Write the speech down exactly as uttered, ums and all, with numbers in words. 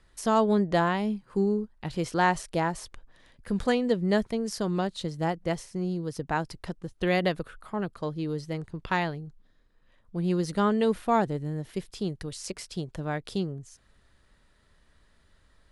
saw one die who, at his last gasp, complained of nothing so much as that destiny was about to cut the thread of a chronicle he was then compiling, when he was gone no farther than the fifteenth or sixteenth of our kings.